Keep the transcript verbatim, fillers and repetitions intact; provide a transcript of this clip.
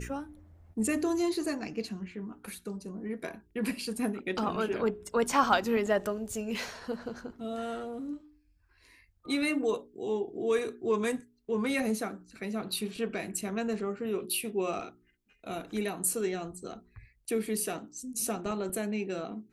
说你在东京是在哪个城市吗？不是东京了，日本。日本是在哪个城市？哦、我我我恰好就是在东京。嗯，因为我我我我们我们也很想很想去日本，前面的时候是有去过呃一两次的样子，就是想想到了在那个